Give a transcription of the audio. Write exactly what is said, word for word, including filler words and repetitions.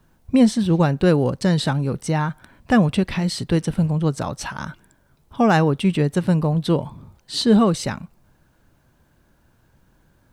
面试主管对我赞赏有加，但我却开始对这份工作找茬。后来我拒绝这份工作，事后想